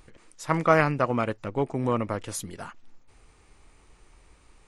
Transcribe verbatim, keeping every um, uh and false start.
삼가야 한다고 말했다고 국무원은 밝혔습니다.